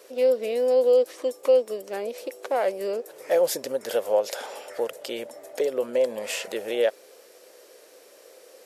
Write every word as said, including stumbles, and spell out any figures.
Eu venho um pouco danificado. É um sentimento de revolta, porque pelo menos deveria